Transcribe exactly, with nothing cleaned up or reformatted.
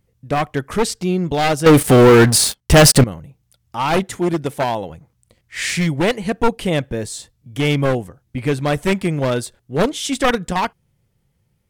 Doctor Christine Blasey Ford's testimony. I tweeted the following. She went hippocampus, game over. Because my thinking was, once she started talking,